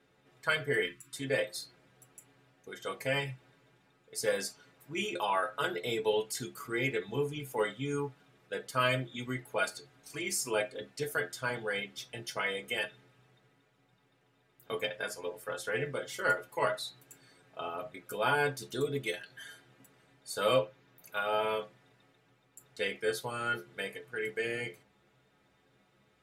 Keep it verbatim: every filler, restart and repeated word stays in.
Time period, two days. Pushed OK. It says, we are unable to create a movie for you the time you requested. Please select a different time range and try again. Okay, that's a little frustrating, but sure, of course. Uh, be glad to do it again. So, uh, take this one, make it pretty big.